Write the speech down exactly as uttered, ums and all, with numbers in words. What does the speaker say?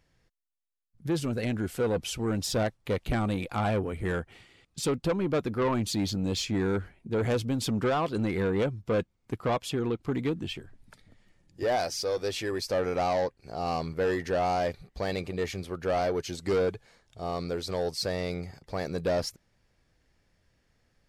Visiting with Andrew Phillips. We're in Sac County, Iowa here. So tell me about the growing season this year. There has been some drought in the area, but the crops here look pretty good this year. Yeah, so this year we started out um, very dry. Planting conditions were dry, which is good. Um, there's an old saying, plant in the dust.